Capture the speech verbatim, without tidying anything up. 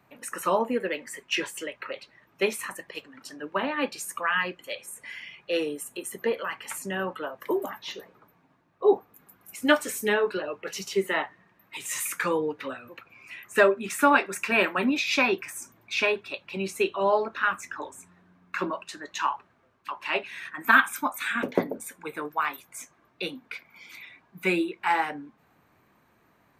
It's because all the other inks are just liquid. This has a pigment, and the way I describe this is it's a bit like a snow globe. Oh, actually, oh, it's not a snow globe, but it is a, it's a skull globe. So you saw it was clear, and when you shake, shake it, can you see all the particles come up to the top? Okay, and that's what happens with a white ink. The um,